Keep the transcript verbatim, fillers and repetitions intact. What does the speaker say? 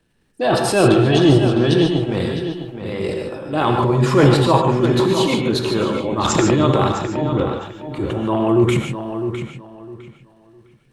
Certes, certes, j'imagine, j'imagine, mais, mais euh, là, encore une fois, l'histoire peut nous être utile parce qu'on remarque bien, par exemple, que pendant l'occupation